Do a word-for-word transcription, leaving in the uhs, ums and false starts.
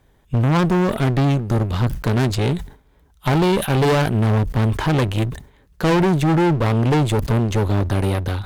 ᱱᱚᱣᱟ ᱫᱚ ᱟᱹᱰᱤ ᱫᱩᱨᱵᱷᱟᱜᱽ ᱠᱟᱱᱟ ᱡᱮ ᱟᱞᱮ ᱟᱞᱮᱭᱟᱜ ᱱᱟᱣᱟ ᱯᱟᱱᱛᱷᱟ ᱞᱟᱹᱜᱤᱫ ᱠᱟᱹᱣᱰᱤ ᱡᱩᱲᱩ ᱵᱟᱝᱞᱮ ᱡᱚᱛᱚᱱ ᱡᱚᱜᱟᱣ ᱫᱟᱲᱮᱭᱟᱫᱟ ᱾